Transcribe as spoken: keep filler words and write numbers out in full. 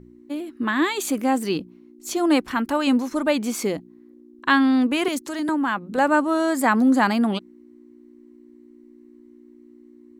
मा एसे गाज्रि, सेवनाय फानथाव एम्बुफोर बायदिसो! आं बे रेस्टुरेन्टाव माब्लाबाबो जामुं जानाय नंला।